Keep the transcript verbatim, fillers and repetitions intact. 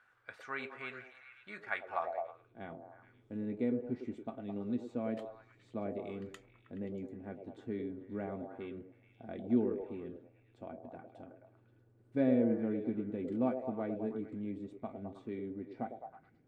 a three pin U K plug. Out. And then again push this button in on this side, slide it in, and then you can have the two round pin uh, European type adapter. Very, very good indeed. Like the way that you can use this button to retract